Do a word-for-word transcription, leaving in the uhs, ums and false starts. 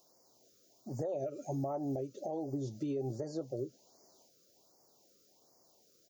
There a man might always be invisible.